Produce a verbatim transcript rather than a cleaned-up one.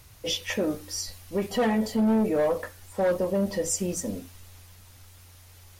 British troops returned to New York for the winter season.